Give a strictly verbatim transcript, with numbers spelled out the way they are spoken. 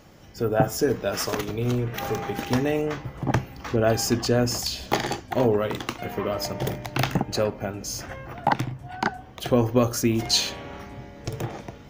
So that's it. That's all you need for beginning. But I suggest, oh right, I forgot something. Gel pens, twelve bucks each.